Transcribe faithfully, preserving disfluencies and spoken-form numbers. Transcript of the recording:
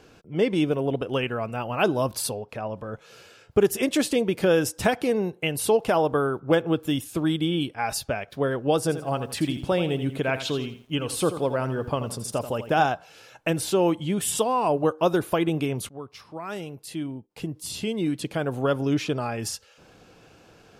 maybe even a little bit later on that one. I loved Soul Calibur. But it's interesting because Tekken and Soul Calibur went with the three D aspect where it wasn't on a two D plane and you could actually, you know, circle around your opponents and stuff like that. And so you saw where other fighting games were trying to continue to kind of revolutionize